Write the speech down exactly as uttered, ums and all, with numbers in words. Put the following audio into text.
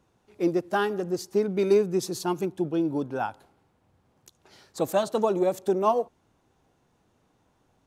in the time that they still believe this is something to bring good luck. So first of all, you have to know